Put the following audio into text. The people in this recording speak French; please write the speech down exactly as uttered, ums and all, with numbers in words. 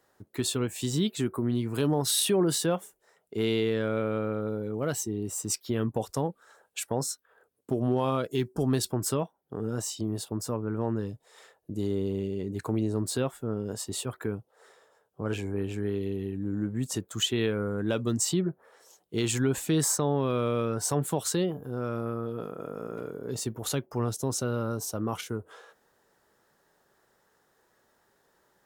que sur le physique. Je communique vraiment sur le surf. Et euh, voilà, c'est, c'est ce qui est important, je pense, pour moi et pour mes sponsors. Voilà, si mes sponsors veulent vendre des, des, des combinaisons de surf, euh, c'est sûr que voilà, je vais, je vais, le, le but, c'est de toucher euh, la bonne cible. Et je le fais sans, euh, sans me forcer. Euh, et c'est pour ça que pour l'instant, ça, ça marche.